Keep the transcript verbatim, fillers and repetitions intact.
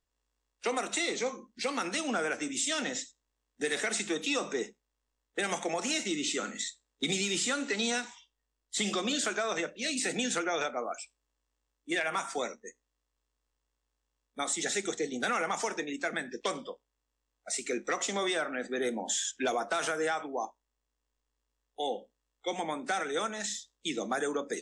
Yo marché, yo, yo mandé una de las divisiones del ejército etíope. Éramos como diez divisiones. Y mi división tenía cinco mil soldados de a pie y seis mil soldados de a caballo. Y era la más fuerte. No, sí, ya sé que usted es linda. No, la más fuerte militarmente, tonto. Así que el próximo viernes veremos la batalla de Adwa o cómo montar leones y domar europeos.